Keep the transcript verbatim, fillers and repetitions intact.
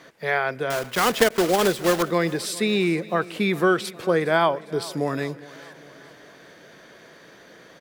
And uh, John chapter one is where we're going to see our key verse played out this morning.